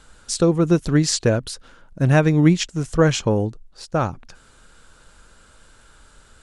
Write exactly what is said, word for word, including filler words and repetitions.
over the three steps, and having reached the threshold, stopped.